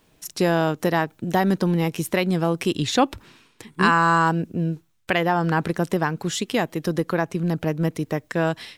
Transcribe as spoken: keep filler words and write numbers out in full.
teda dajme tomu nejaký stredne veľký e-shop mm. a predávam napríklad tie vankušiky a tieto dekoratívne predmety, tak